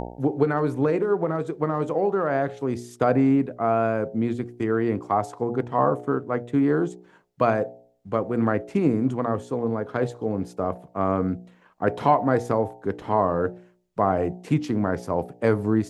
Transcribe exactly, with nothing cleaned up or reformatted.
When I was later, when I was when I was older, I actually studied uh, music theory and classical guitar for like two years. But but when my teens, when I was still in like high school and stuff, um, I taught myself guitar by teaching myself every